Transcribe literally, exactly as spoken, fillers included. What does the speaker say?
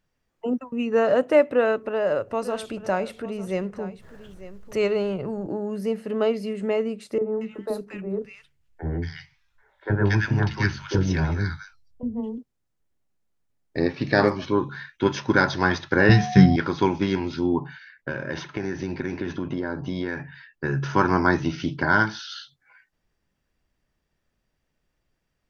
Sem dúvida, até para, para, para os hospitais, por exemplo, terem o- os enfermeiros e os médicos terem um superpoder. É, cada um tinha a sua especialidade. Uhum. É, ficávamos to- todos curados mais depressa e resolvíamos o, eh, as pequenas encrencas do dia a dia, eh, de forma mais eficaz.